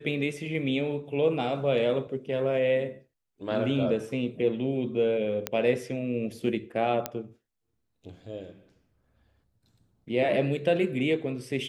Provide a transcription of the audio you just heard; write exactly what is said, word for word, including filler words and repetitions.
dependesse de mim, eu clonava ela, porque ela é linda, Maravilhosa. assim, peluda, parece um suricato. É. E é, é muita alegria quando você